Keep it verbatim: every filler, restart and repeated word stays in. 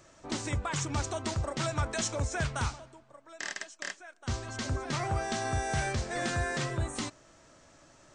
Sem baixo, mas todo o problema Deus conserta. Todo o problema Deus conserta. Deus conserta.